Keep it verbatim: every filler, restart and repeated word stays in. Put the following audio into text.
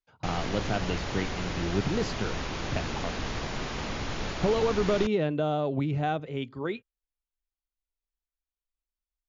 Uh, let's have this great interview with Mister Ken Hart. Hello, everybody, and uh, we have a great